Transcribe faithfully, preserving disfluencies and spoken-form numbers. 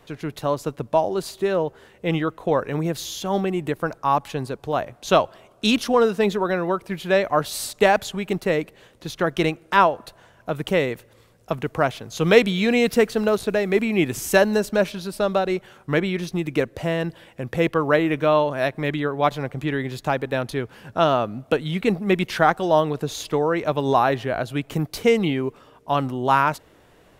Which would tell us that the ball is still in your court, and we have so many different options at play. So each one of the things that we're going to work through today are steps we can take to start getting out of the cave of depression. So maybe you need to take some notes today. Maybe you need to send this message to somebody, or maybe you just need to get a pen and paper ready to go. Heck, maybe you're watching on a computer, you can just type it down too. Um, but you can maybe track along with the story of Elijah as we continue on last